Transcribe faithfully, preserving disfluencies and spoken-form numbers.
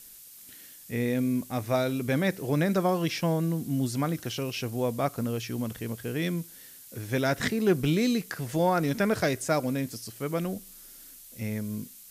אבל באמת, רונן דבר ראשון מוזמן להתקשר שבוע הבא, כנראה שיהיו מנחים אחרים, ולהתחיל בלי לקבוע, אני נותן לך עצה, רונן, אם אתה צופה בנו,